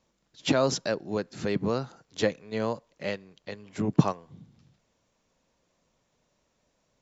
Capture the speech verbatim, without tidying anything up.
Charles Edward Faber, Jack Neo and Andrew Phang.